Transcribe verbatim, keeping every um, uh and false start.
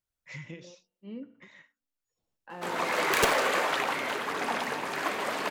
ماشي. ماشي. آه،